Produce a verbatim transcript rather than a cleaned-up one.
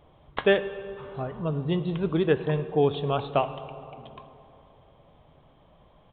で、はい、まず陣地作りで先行しました。